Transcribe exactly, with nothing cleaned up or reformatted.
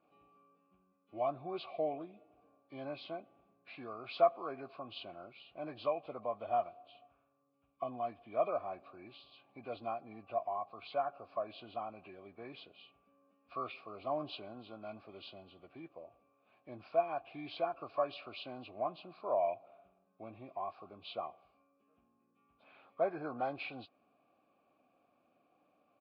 one who is holy, innocent, pure, separated from sinners, and exalted above the heavens. Unlike the other high priests, he does not need to offer sacrifices on a daily basis, first for his own sins and then for the sins of the people. In fact, he sacrificed for sins once and for all when he offered himself. The writer here mentions